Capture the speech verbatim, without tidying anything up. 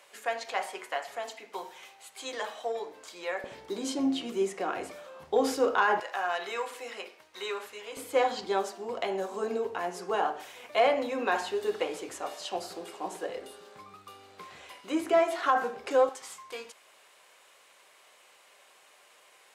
French classics that French people still hold dear. Listen to these guys. Also add uh, Léo Ferré, Léo Ferré, Serge Gainsbourg and Renaud as well. And you master the basics of chansons françaises. These guys have a cult status.